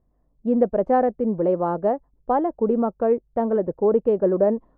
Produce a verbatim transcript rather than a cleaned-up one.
இந்த பிரச்சாரத்தின் விளைவாக பல குடிமக்கள் தங்களது கோரிக்கைகளுடன்